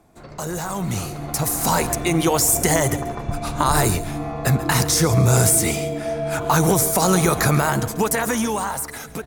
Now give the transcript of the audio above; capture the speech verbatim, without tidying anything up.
Allow me to fight in your stead. I am at your mercy. I will follow your command, whatever you ask, but...